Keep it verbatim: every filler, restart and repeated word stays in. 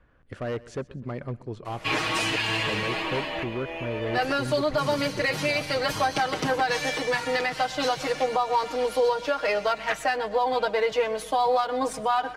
If I accepted my uncle's offer, I might hope to work my way. Mən sonu davam etdirəcək. Dövlət Baytarlıq Nəzarəti Xidmətinin əməkdaşı ilə telefon bağlantımız olacaq. Eldar Həsənovla ona da verəcəyimiz suallarımız var.